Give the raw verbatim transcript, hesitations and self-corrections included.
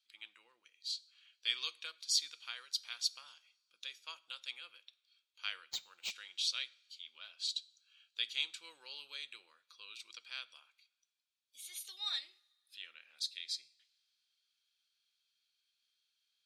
in doorways. They looked up to see the pirates pass by, but they thought nothing of it. Pirates weren't a strange sight in Key West. They came to a roll-away door, closed with a padlock. "Is this the one?" Fiona asked Casey.